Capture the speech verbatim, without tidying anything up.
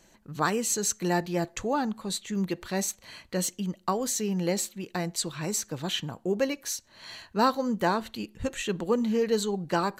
weißes Gladiatorenkostüm gepresst, das ihn aussehen lässt wie ein zu heiß gewaschener Obelix? Warum darf die hübsche Brünnhilde so gar